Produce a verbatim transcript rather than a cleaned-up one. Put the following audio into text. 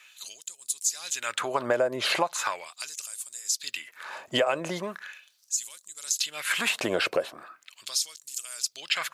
Grote und Sozialsenatorin Melanie Schlotzhauer, alle drei von der S P D. Ihr Anliegen? Sie wollten über das Thema Flüchtlinge sprechen. Und was wollten die drei als Botschaft